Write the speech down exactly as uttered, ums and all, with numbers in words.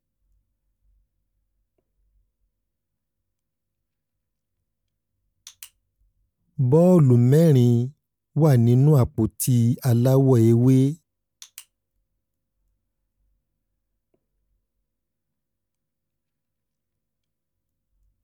Bọ́ọ̀lù mẹ́rin wà nínú àpótí aláwọ̀ ewé.